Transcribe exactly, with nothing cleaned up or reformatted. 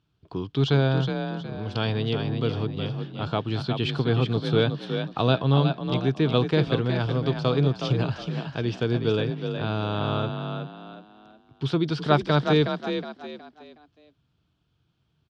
kultuře, kultuře možná i není vůbec hodně a chápu, že se to těžko vyhodnocuje, ale ono, někdy ty velké firmy, já jsem na to psal i Nutina, a když tady byli, a působí to zkrátka na ty